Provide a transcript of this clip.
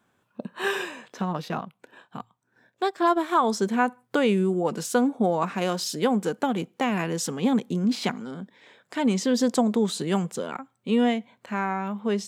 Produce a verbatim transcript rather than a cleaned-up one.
超好笑。好，那 Clubhouse 它对于我的生活还有使用者到底带来了什么样的影响呢？看你是不是重度使用者啊，因为它会